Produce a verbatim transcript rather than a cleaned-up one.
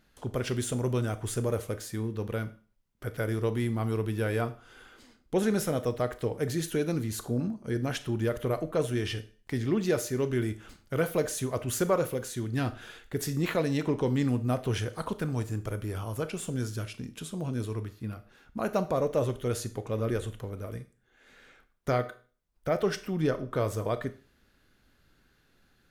Prečo by som robil nejakú sebareflexiu? Dobre, Peter ju robí, mám ju robiť aj ja. Pozrime sa na to takto. Existuje jeden výskum, jedna štúdia, ktorá ukazuje, že keď ľudia si robili reflexiu a tú sebareflexiu dňa, keď si nechali niekoľko minút na to, že ako ten môj deň prebiehal, za čo som dnes vďačný, čo som mohol dnes urobiť inak. Mali tam pár otázok, ktoré si pokladali a zodpovedali. Tak táto štúdia ukázala, keď